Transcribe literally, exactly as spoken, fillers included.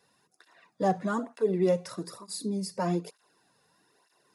La plainte peut lui être transmise par écrit.